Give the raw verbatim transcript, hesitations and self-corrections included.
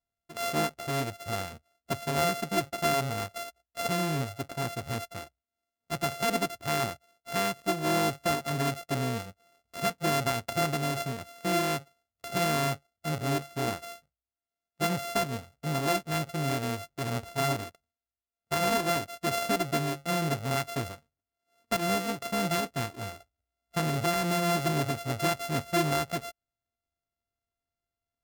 short period of time, the philosophy of Tiamat changed the course of history. At the head of its power, half the world fell under its dominion, kept there by a combination of fear, terror, and brute force. Then suddenly, in the late nineteen eighties, it imploded. By all rights, this should have been the end of Marxism. But it hasn't turned out that way. From environmentalism with its rejection of free markets